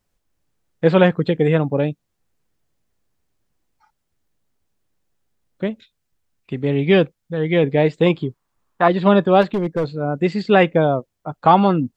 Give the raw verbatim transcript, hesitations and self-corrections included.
Eso les escuché que dijeron por ahí. Okay. Okay. Very good. Very good, guys. Thank you. I just wanted to ask you because uh, this is like a, a common